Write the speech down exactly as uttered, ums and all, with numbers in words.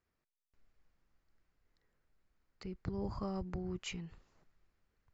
ты плохо обучен